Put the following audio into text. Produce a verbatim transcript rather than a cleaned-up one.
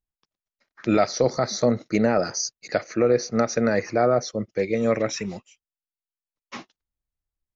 Las hojas son pinnadas y las flores nacen aisladas o en pequeños racimos.